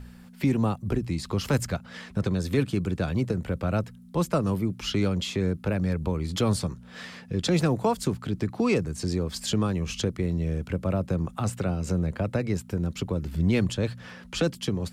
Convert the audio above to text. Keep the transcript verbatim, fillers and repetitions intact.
firma brytyjsko-szwedzka. Natomiast w Wielkiej Brytanii ten preparat postanowił przyjąć premier Boris Johnson. Część naukowców krytykuje decyzję o wstrzymaniu szczepień preparatem AstraZeneca. Tak jest na przykład w Niemczech, przed czym